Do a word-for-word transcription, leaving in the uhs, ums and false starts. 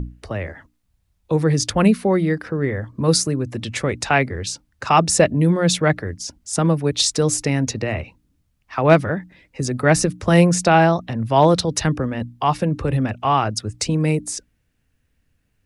player. Over his twenty-four-year career, mostly with the Detroit Tigers, Cobb set numerous records, some of which still stand today. However, his aggressive playing style and volatile temperament often put him at odds with teammates